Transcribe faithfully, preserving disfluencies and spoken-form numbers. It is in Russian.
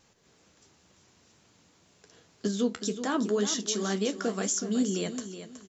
зуб кита больше человека восьми лет